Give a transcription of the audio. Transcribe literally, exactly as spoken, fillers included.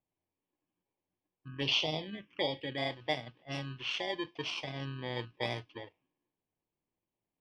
The sun thought about that and decided to send more brightly.